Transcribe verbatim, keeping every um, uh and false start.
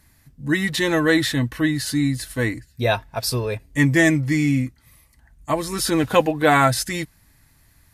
regeneration precedes faith. Yeah, absolutely. And then the, I was listening to a couple guys, Steve